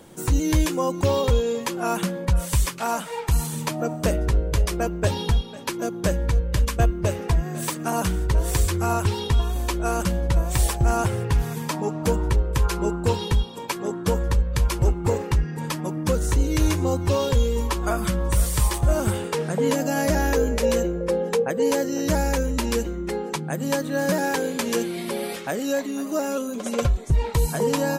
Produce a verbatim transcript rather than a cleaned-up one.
Si moko eh, ah ah pepe pepe pepe pepe ah ah ah ah moko moko moko moko moko si moko eh, ah ah adiya ga ya ndiye adiya ya ndiye adiya ya ndiye adiya ju wa ndiye adiya